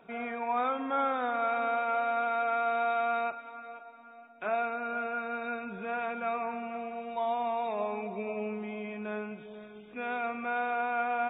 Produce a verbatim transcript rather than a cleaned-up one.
وما أنزل الله من السماء